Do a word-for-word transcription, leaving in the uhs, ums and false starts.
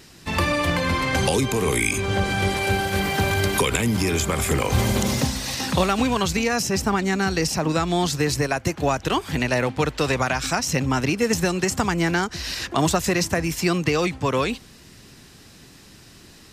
Hoy por hoy, con Ángeles Barceló. Hola, muy buenos días. Esta mañana les saludamos desde la T cuatro, en el aeropuerto de Barajas, en Madrid, y desde donde esta mañana vamos a hacer esta edición de Hoy por Hoy.